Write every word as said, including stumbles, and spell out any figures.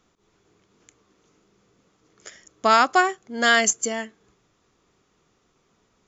папа настя